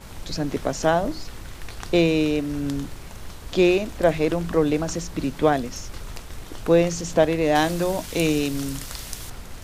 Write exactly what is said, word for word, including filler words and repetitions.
tus antepasados, eh, que trajeron problemas espirituales. Puedes estar heredando eh,